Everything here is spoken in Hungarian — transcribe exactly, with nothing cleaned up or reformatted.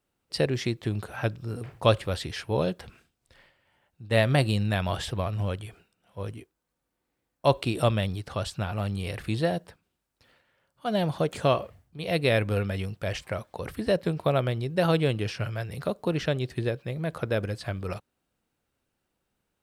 Szerűsítünk, hát katyvasz is volt, de megint nem az van, hogy, hogy aki amennyit használ, annyiért fizet, hanem hogyha mi Egerből megyünk Pestre, akkor fizetünk valamennyit, de ha Gyöngyösről mennénk, akkor is annyit fizetnénk, meg ha Debrecenből,